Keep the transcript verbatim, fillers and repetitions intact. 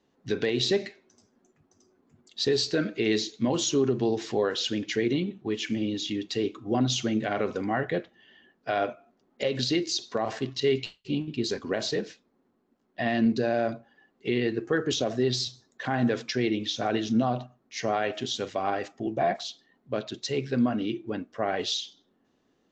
The basic system is most suitable for swing trading, which means you take one swing out of the market. Uh, exits, profit taking is aggressive. And uh, it, the purpose of this kind of trading style is not try to survive pullbacks, but to take the money when price